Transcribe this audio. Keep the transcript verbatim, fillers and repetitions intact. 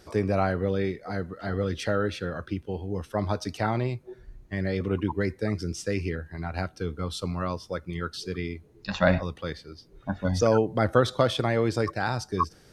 thing that I really I, I really cherish are, are people who are from Hudson County and are able to do great things and stay here and not have to go somewhere else like New York City. That's right. Other places. That's right. So my first question I always like to ask is,